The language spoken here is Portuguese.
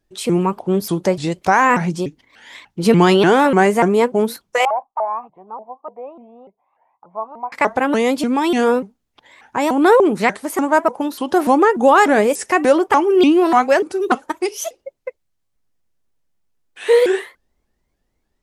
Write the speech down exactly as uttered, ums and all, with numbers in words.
tive uma consulta de tarde, de manhã, mas a minha consulta é à tarde, não vou poder ir. Vamos marcar para amanhã de manhã. Aí eu, não, já que você não vai para consulta, vamos agora. Esse cabelo tá um ninho, eu não aguento mais.